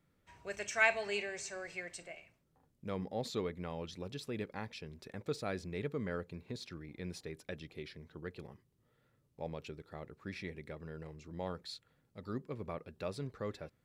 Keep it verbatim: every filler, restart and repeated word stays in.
with the tribal leaders who are here today. Noem also acknowledged legislative action to emphasize Native American history in the state's education curriculum. While much of the crowd appreciated Governor Noem's remarks, a group of about a dozen protesters